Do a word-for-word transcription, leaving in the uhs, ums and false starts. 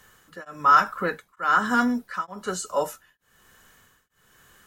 der Margaret Graham, Countess of